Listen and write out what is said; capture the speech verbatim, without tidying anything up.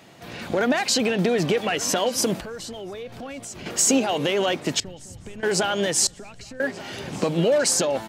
What I'm actually going to do is get myself some personal waypoints, see how they like to troll spinners on this structure, but more so,